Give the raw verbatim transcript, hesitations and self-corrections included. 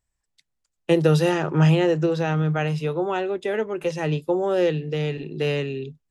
Entonces, imagínate tú, o sea, me pareció como algo chévere porque salí como del, del, del,